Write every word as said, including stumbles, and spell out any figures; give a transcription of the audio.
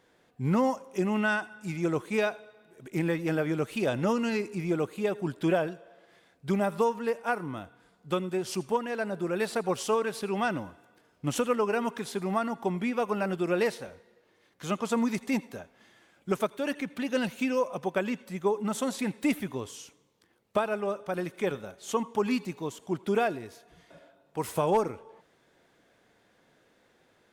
no en una ideología, en la, en la biología, no en una ideología cultural de una doble arma, donde supone a la naturaleza por sobre el ser humano. Nosotros logramos que el ser humano conviva con la naturaleza, que son cosas muy distintas. Los factores que explican el giro apocalíptico no son científicos para, lo, para la izquierda, son políticos, culturales. Por favor,